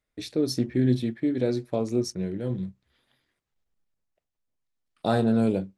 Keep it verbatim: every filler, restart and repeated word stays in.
İşte o C P U ile G P U birazcık fazla ısınıyor biliyor musun? Aynen öyle.